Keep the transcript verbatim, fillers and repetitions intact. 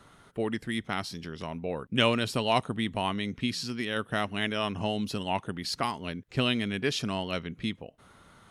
forty-three passengers on board. Known as the Lockerbie bombing, pieces of the aircraft landed on homes in Lockerbie, Scotland, killing an additional eleven people.